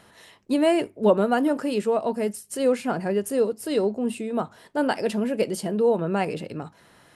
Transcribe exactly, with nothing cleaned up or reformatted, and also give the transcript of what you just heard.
因为我们完全可以说，OK，自由市场条件，自由自由供需嘛，那哪个城市给的钱多，我们卖给谁嘛。